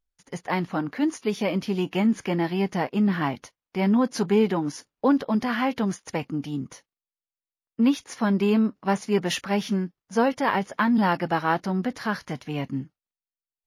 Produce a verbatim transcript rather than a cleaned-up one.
ist ein von künstlicher Intelligenz generierter Inhalt, der nur zu Bildungs- und Unterhaltungszwecken dient. Nichts von dem, was wir besprechen, sollte als Anlageberatung betrachtet werden.